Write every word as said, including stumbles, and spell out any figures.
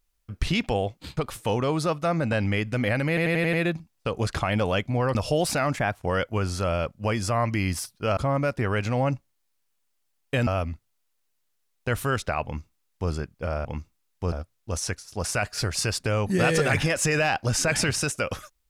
people took photos of them and then made them animated. So it was kind of like more of the whole soundtrack for it was uh, White Zombie's uh, Combat, the original one. And um, their first album was it uh, was uh, Le Six, Le Sex or Sisto. Yeah, That's yeah. A, I can't say that. Le Sex or Sisto.